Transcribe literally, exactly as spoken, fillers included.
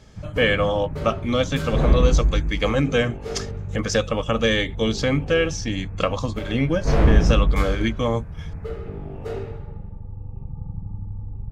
pero no estoy trabajando de eso prácticamente. Empecé a trabajar de call centers y trabajos bilingües, que es a lo que me dedico.